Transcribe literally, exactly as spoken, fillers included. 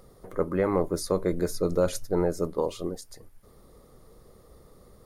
Проблема высокой государственной задолженности.